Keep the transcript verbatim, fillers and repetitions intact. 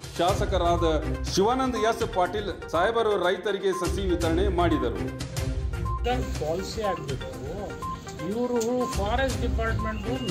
ಶಾಸಕರಾದ ಶಿವಾನಂದ ಎಸ್ ಪಾಟೀಲ್ ಸಾಹೇಬರು ರೈತರಿಗೆ ಸಸಿ ವಿತರಣೆ ಮಾಡಿದರು. ಪಾಲಿಸಿ ಆಗಬೇಕು. ಇವರು ಫಾರೆಸ್ಟ್ ಡಿಪಾರ್ಟ್ಮೆಂಟ್